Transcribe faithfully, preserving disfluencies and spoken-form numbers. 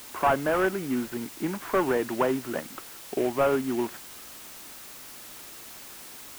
primarily using infrared wavelengths, although you will